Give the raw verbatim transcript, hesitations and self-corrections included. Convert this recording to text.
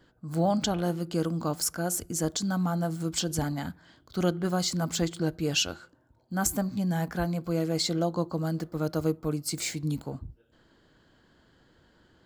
Włącza lewy kierunkowskaz i zaczyna manewr wyprzedzania, który odbywa się na przejściu dla pieszych. Następnie na ekranie pojawia się logo Komendy Powiatowej Policji w Świdniku.